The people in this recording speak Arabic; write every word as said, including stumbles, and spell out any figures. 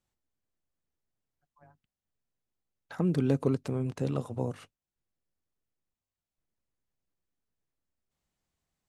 الحمد لله كله تمام. انت ايه الاخبار؟